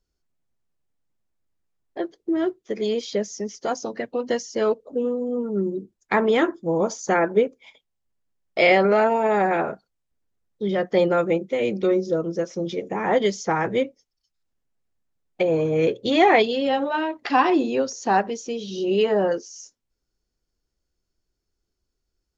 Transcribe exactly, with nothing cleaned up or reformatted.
Eu tô meio triste, assim, situação que aconteceu com a minha avó, sabe? Ela já tem noventa e dois anos, assim, de idade, sabe? É, e aí ela caiu, sabe, esses dias.